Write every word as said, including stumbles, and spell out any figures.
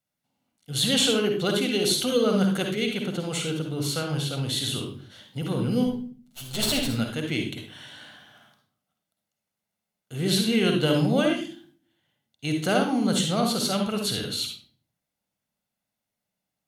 Взвешивали, платили, стоило на копейки, потому что это был самый-самый сезон. Не помню, ну, действительно, копейки. Везли ее домой, и там начинался сам процесс.